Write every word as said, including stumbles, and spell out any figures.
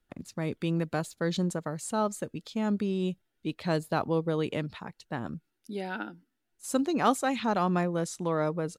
right? Being the best versions of ourselves that we can be, because that will really impact them. Yeah. Something else I had on my list, Laura, was